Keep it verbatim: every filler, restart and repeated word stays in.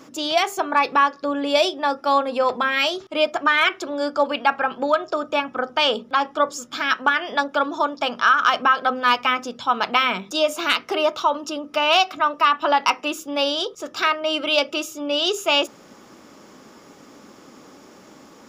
chia xâm rạch bạc tu lý nơi cô nô dô bái riêng bát trong ngư Covid mười chín tu tiên prote đòi cụp thả bắn nâng cầm hôn tình ó ở bạc đầm nai ca chỉ thòm đà chia hạ kia thông chính kế nông ca palat akisni sthani vria kisni se